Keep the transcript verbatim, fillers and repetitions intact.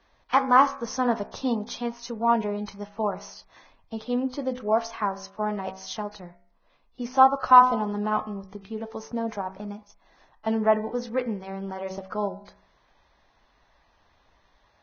At last the son of a king chanced to wander into the forest, and came to the dwarf's house for a night's shelter. He saw the coffin on the mountain with the beautiful snowdrop in it, and read what was written there in letters of gold.